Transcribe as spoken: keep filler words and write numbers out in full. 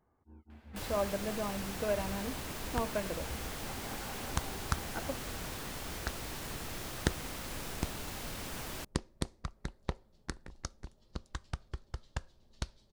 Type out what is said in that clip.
ഷോൾഡറിൻ്റെ ജോയിൻറ്റിലേക്ക് വരാനാണ് നോക്കേണ്ടത്. അപ്പോൾ